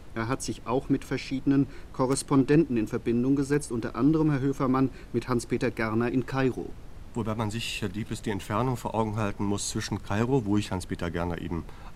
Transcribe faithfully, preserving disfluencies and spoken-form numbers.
Er hat sich auch mit verschiedenen Korrespondenten in Verbindung gesetzt, unter anderem, Herr Höfermann, mit Hans-Peter Gerner in Kairo. Wobei man sich, Herr Diebles, die Entfernung vor Augen halten muss zwischen Kairo, wo ich Hans-Peter Gerner eben